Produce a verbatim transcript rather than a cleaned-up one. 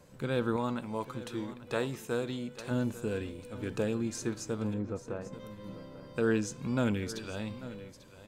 Good day everyone, and welcome to day thirty, turn thirty of your daily Civ seven news update. There is no news today.